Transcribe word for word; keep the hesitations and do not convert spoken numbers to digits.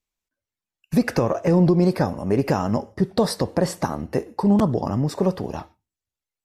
Victor è un dominicano americano piuttosto prestante con una buona muscolatura.